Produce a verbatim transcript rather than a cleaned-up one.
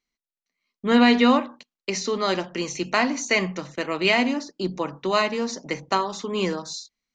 Nueva York es uno de los principales centros ferroviarios y portuarios de Estados Unidos.